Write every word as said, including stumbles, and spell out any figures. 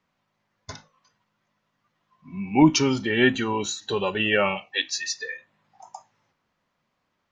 Muchos de ellos todavía existen.